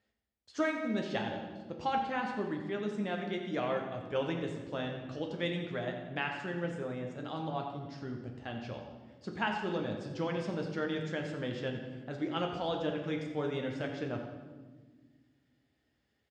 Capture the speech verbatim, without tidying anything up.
Strength in the Shadows, the podcast where we fearlessly navigate the art of building discipline, cultivating grit, mastering resilience, and unlocking true potential. Surpass your limits and join us on this journey of transformation as we unapologetically explore the intersection of